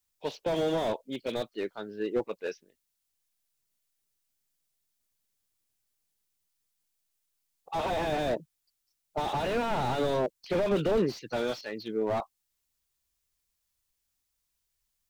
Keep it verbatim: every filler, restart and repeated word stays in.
コスパもまあいいかなっていう感じで良かったですね。あ、はいはいはい。あ、あれは、あの、ケバブ丼にして食べましたね、自分は。